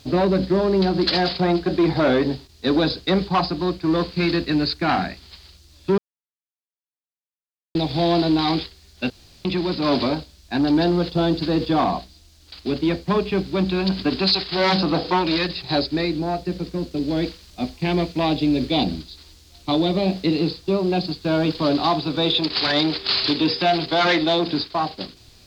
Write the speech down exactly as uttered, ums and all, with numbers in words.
Though the droning of the airplane could be heard, it was impossible to locate it in the sky. Soon the horn announced that the danger was over and the men returned to their jobs. With the approach of winter, the disappearance of the foliage has made more difficult the work of camouflaging the guns. However, it is still necessary for an observation plane to descend very low to spot them.